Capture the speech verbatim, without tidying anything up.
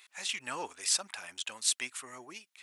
As you know, they sometimes don't speak for a week.